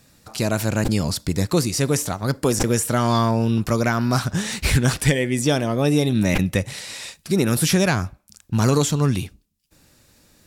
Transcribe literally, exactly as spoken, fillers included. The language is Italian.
Chiara Ferragni ospite, così sequestrava, che poi sequestrava un programma in una televisione, ma come ti viene in mente? Quindi non succederà, ma loro sono lì.